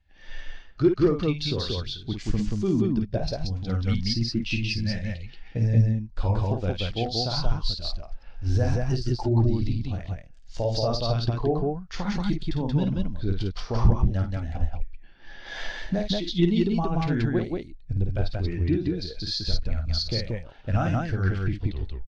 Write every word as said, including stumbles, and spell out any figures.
Good protein sources, which from food the best ones are meat, seafood, cheese, and egg, and then colorful vegetables, salad stuff. That is the core of the eating plan. Falls outside the core, try to keep it to a minimum, because it's probably not going to help you. Next, you need to monitor your weight, and the best way to do this is to step down the scale. And I encourage people to